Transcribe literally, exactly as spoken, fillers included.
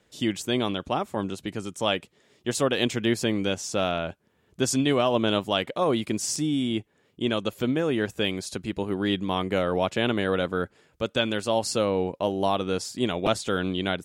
huge thing on their platform, just because it's like you're sort of introducing this uh, this new element of like, oh, you can see, you know, the familiar things to people who read manga or watch anime or whatever, but then there's also a lot of this, you know, Western United